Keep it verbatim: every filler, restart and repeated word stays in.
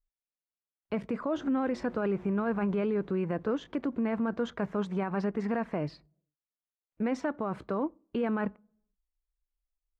Ευτυχώς γνώρισα το αληθινό Ευαγγέλιο του ύδατος και του πνεύματος καθώς διάβαζα τις γραφές. Μέσα από αυτό, η αμαρτία